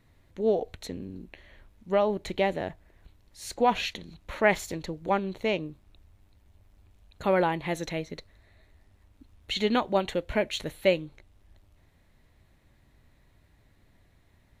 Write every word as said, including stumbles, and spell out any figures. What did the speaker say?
warped and rolled together, squashed and pressed into one thing. Coraline hesitated. She did not want to approach the thing.